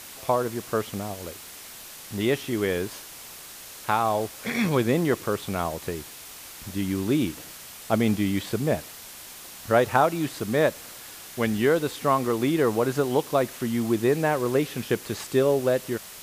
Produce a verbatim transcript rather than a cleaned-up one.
part of your personality. The issue is how within your personality do you lead? I mean, do you submit? Right? How do you submit when you're the stronger leader? What does it look like for you within that relationship to still let your